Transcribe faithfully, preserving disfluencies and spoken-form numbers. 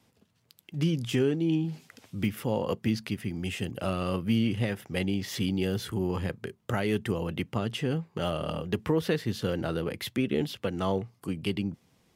The journey before a peacekeeping mission, uh, we have many seniors who have, prior to our departure, uh, the process is another experience, but now we're getting